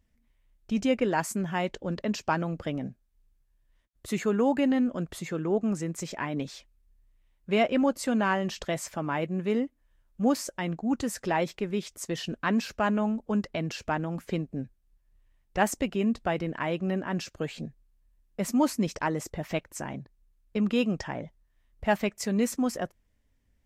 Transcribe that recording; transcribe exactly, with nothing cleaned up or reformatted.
die dir Gelassenheit und Entspannung bringen. Psychologinnen und Psychologen sind sich einig. Wer emotionalen Stress vermeiden will, muss ein gutes Gleichgewicht zwischen Anspannung und Entspannung finden. Das beginnt bei den eigenen Ansprüchen. Es muss nicht alles perfekt sein. Im Gegenteil, Perfektionismus erzeugt